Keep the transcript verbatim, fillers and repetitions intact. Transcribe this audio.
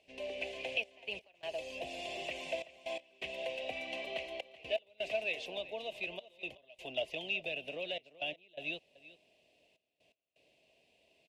estar informado. ¿Qué tal? Buenas tardes. Un acuerdo firmado hoy por la Fundación Iberdrola España y la diócesis